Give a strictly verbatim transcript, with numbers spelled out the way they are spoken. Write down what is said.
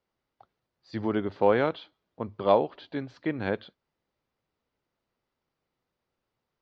Sie wurde gefeuert und braucht den Skinhead.